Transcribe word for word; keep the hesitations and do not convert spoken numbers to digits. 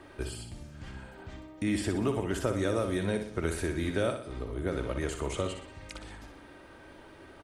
Y segundo, porque esta diada viene precedida, oiga, de varias cosas.